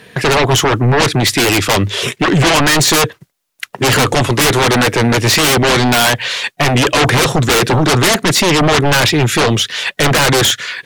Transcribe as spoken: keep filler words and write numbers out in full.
er ook een soort moordmysterie van. Jonge mensen die geconfronteerd worden met een, met een seriemoordenaar en die ook heel goed weten hoe dat werkt met seriemoordenaars in films. En daar dus